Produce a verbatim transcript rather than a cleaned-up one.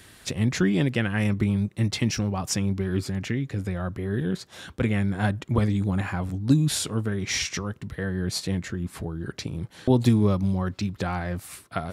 to entry. And again, I am being intentional about saying barriers to entry because they are barriers. But again, uh, whether you want to have loose or very strict barriers to entry for your team, we'll do a more deep dive uh,